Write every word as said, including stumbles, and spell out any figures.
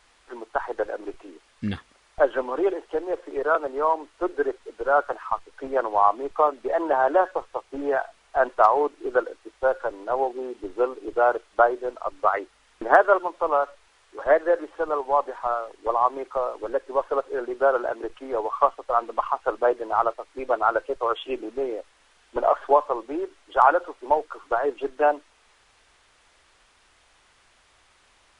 المتحدة الأمريكية. نعم. الجمهورية الإسلامية في إيران اليوم تدرك إدراكا حقيقيا وعميقا بأنها لا تستطيع أن تعود إلى الاتفاق النووي بظل إدارة بايدن الضعيف. من هذا المنطلق وهذه الرسالة الواضحة والعميقة والتي وصلت إلى الإدارة الأمريكية، وخاصة عندما حصل بايدن على تقريبا على ثلاثة وعشرين بالمئة من أصوات البيض، جعلته في موقف ضعيف جدا